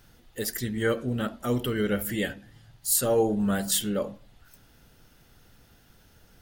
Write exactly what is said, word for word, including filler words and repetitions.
Escribió una autobiografía, "So Much Love".